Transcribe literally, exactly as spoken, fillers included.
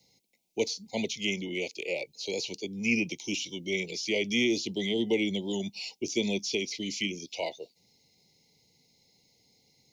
what's how much gain do we have to add? So that's what the needed acoustical gain is. The idea is to bring everybody in the room within, let's say, three feet of the talker.